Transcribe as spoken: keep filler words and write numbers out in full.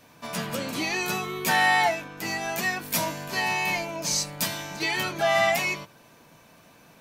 You make beautiful things. You make